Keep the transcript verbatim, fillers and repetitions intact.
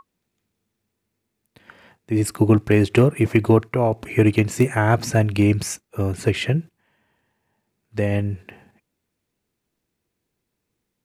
This is Google Play Store. If you go top here, you can see apps and games uh, section. Then